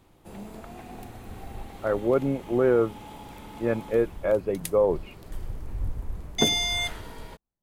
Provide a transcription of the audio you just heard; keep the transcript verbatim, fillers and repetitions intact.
I wouldn't live in it as a ghost.